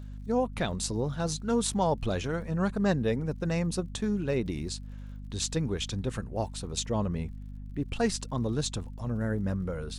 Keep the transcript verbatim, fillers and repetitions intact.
Your council has no small pleasure in recommending that the names of two ladies, distinguished in different walks of astronomy, be placed on the list of honorary members.